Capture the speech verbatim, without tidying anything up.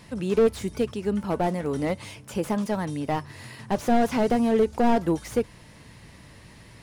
미래주택기금 법안을 오늘 재상정합니다. 앞서 자유당 연립과 녹색